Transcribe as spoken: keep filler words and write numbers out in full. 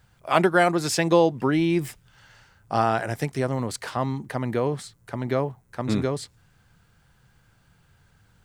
Underground was a single, Breathe. Uh, and I think the other one was Come Come and Goes. Come and Go. Comes mm. and Goes.